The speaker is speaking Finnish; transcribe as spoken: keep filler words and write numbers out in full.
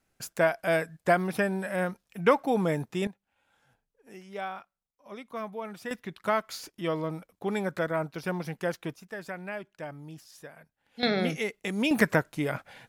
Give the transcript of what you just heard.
tämmöisen dokumentin, ja olikohan vuonna seitsemänkymmentäkaksi, jolloin kuningatar antoi semmoisen käskyn, että sitä ei saa näyttää missään. Hmm. Minkä takia?